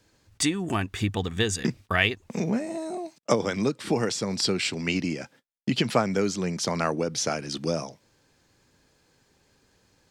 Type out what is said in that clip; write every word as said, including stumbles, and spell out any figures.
do want people to visit, right? Well, oh, and look for us on social media. You can find those links on our website as well.